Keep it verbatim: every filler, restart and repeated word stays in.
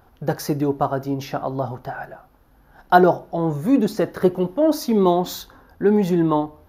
d'accéder au paradis, incha'Allah ta'ala. Alors, en vue de cette récompense immense, le musulman